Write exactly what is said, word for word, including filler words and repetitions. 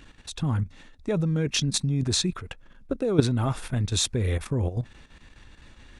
This time the other merchants knew the secret, but there was enough and to spare for all.